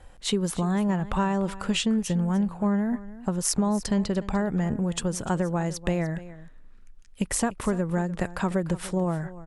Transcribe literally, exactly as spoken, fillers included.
She was lying on a pile of cushions in one corner of a small tented apartment which was otherwise bare, except for the rug that covered the floor.